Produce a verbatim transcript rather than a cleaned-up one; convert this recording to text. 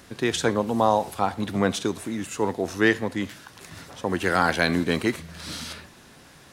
De tegenstelling, want normaal vraag ik niet op het moment stilte voor ieders persoonlijke overweging, want die zal een beetje raar zijn nu, denk ik.